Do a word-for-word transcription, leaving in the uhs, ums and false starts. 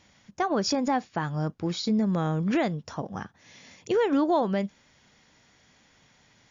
但我现在反而不是那么认同啊，因为如果我们